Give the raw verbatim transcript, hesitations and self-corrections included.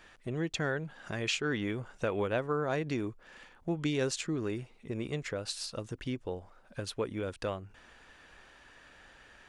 In return, I assure you that whatever I do will be as truly in the interests of the people as what you have done.